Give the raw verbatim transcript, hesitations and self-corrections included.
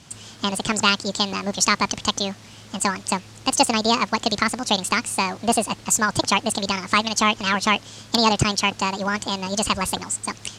And as it comes back, you can uh, move your stop up to protect you, and so on. So that's just an idea of what could be possible trading stocks. So this is a, a small tick chart. This can be done on a five-minute chart, an hour chart, any other time chart uh, that you want, and uh, you just have less signals. So